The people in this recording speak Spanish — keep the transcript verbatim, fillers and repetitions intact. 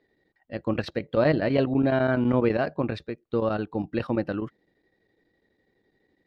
eh, con respecto a él. ¿Hay alguna novedad con respecto al complejo metalúrgico?